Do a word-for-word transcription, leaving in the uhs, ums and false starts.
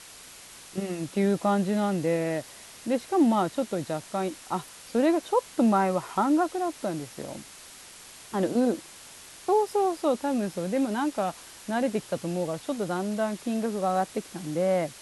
うん、っていう感じなんで、で、しかもまあちょっと若干、あ、それがちょっと前は半額だったんですよ。あの、う、そうそうそう、多分そう。でもなんか慣れてきたと思うから、ちょっとだんだん金額が上がってきたんで、